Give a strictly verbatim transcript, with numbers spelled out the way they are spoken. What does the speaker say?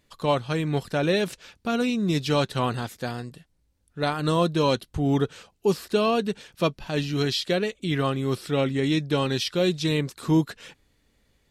کارهای مختلف برای نجات آن هستند. رعنا دادپور، استاد و پژوهشگر ایرانی استرالیایی دانشگاه جیمز کوک